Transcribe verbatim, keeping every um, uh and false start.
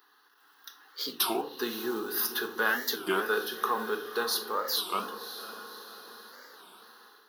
He taught the youth to band together to combat despots.